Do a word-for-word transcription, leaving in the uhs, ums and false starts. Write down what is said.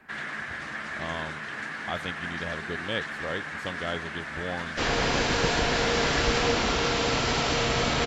Um, I think you need to have a good mix, right? Some guys are just born